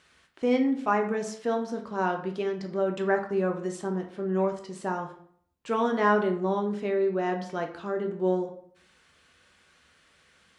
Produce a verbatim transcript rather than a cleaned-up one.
Thin, fibrous films of cloud began to blow directly over the summit from north to south, drawn out in long fairy webs like carded wool.